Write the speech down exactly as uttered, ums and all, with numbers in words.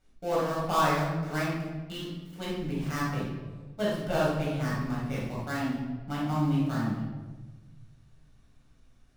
Order a fire, drink, eat, sleep, and be happy. Let us both be happy, my faithful friend, my only friend.